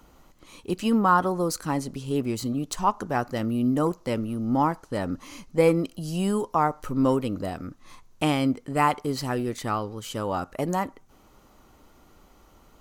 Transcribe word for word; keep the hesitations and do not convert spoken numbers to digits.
If you model those kinds of behaviors and you talk about them, you note them, you mark them, then you are promoting them. And that is how your child will show up. And that